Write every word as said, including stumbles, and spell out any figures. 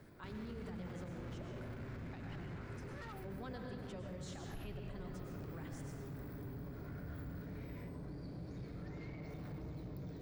I knew that it was all a joke, cried Pennylocked. For one of the jokers shall pay the penalty for the rest.